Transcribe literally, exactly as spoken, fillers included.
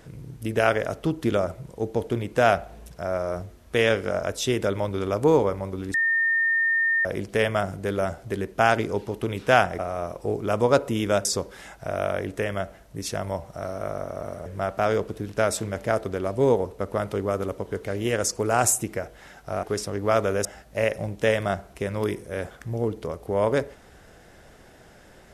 di dare a tutti l'opportunità uh, per accedere al mondo del lavoro, al mondo dell'istruzione. Il tema della, delle pari opportunità uh, o lavorativa, so, uh, il tema diciamo uh, ma pari opportunità sul mercato del lavoro per quanto riguarda la propria carriera scolastica, uh, questo riguarda adesso è un tema che a noi è molto a cuore.